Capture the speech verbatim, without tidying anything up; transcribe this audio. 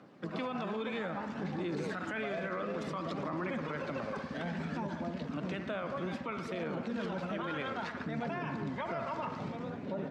ಪ್ರತಿಯೊಂದು ಊರಿಗೆ ಈ ಸರ್ಕಾರಿ ಯೋಜನೆಗಳನ್ನು ಮುಟ್ಟಿಸುವಂಥ ಪ್ರಾಮಾಣಿಕ ಪ್ರಯತ್ನ ಮಾಡೋದು. ಅತ್ಯಂತ ಪ್ರಿನ್ಸಿಪಲ್ ಎಮ್ ಎಲ್ ಎ